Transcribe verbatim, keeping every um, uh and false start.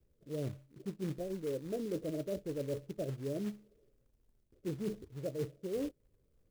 Ouais, ici tu me parles de, même le commentaire que j'avais reçu par D M, c'est juste, j'avais chaud,